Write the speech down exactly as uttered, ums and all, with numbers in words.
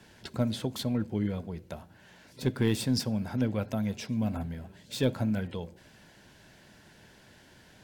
독특한 속성을 보유하고 있다. 즉 그의 신성은 하늘과 땅에 충만하며 시작한 날도